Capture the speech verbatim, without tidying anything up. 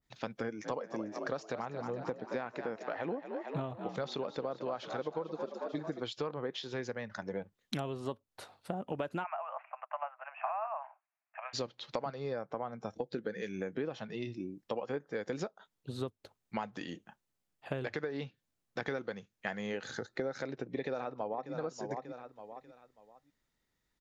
فانت طبقه الكراست يا معلم لو انت بتاع كده تبقى حلوه، اه وفي نفس الوقت برضه عشان خلي بالك برضه تتبيله الفيجيتار ما بقتش زي زمان، خلي بالك. اه بالظبط فعلا، وبقت ناعمه قوي اصلا، بتطلع زبادي مش اه بالظبط. طبعا ايه طبعا انت هتحط البن... البيض عشان ايه الطبقه تلزق بالظبط مع الدقيق. حلو، ده كده ايه ده كده البانيه يعني. كده خلي التتبيله كده لحد مع بعض بس.